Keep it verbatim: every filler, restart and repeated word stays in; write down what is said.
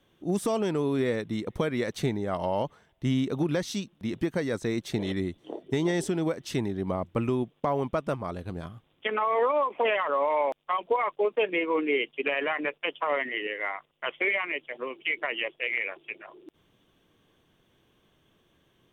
ဦးစောလွင်တို့ရဲ့ဒီအဖွဲ့တွေရဲ့အခြေအနေရောဒီအခုလက်ရှိဒီအပြစ်ခတ်ရစဲအခြေအနေတွေငြိမ်းချမ်းရေးဆွေးနွေးပွဲအခြေအနေတွေမှာဘယ်လိုပါဝင်ပတ်သက်မှာလဲခင်ဗျာကျွန်တော်တို့အဖွဲ့ကတော့၁၉၉၄ခုနှစ်ဇူလိုင်လ၂၆ရက်နေ့ကအစိုးရနဲ့ကျွန်တော်တို့အပြစ်ခတ်ရစဲခဲ့တာဖြစ်တော့